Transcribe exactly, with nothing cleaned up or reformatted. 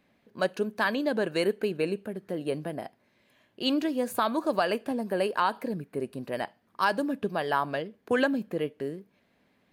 மற்றும் தனிநபர் வெறுப்பை வெளிப்படுத்தல் என்பன இன்றைய சமூக வலைத்தளங்களை ஆக்கிரமித்திருக்கின்றன. அது மட்டுமல்லாமல் புலமை திருட்டு,